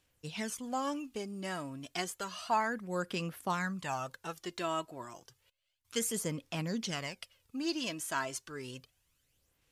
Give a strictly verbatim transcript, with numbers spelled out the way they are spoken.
He has long been known as the hard-working farm dog of the dog world. This is an energetic, medium-sized breed.